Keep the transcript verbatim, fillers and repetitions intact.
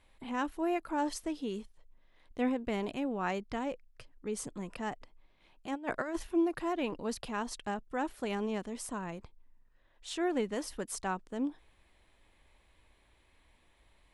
Halfway across the heath, there had been a wide dike recently cut, and the earth from the cutting was cast up roughly on the other side. Surely this would stop them.